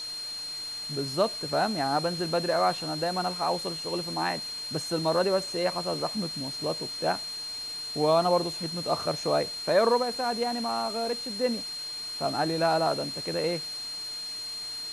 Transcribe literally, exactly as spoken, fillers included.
بالظبط فاهم، يعني انا بنزل بدري قوي عشان دايما الحق اوصل الشغل في ميعاد، بس المره دي بس ايه حصل زحمه مواصلات وبتاع، وانا برضو صحيت متاخر شويه، فهي الربع ساعه دي يعني ما غيرتش الدنيا. فقام قال لي لا لا ده انت كده ايه